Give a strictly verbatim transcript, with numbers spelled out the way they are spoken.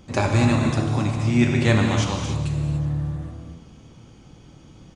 تعبانة وإمتى تكون كتير بكامل نشاطك.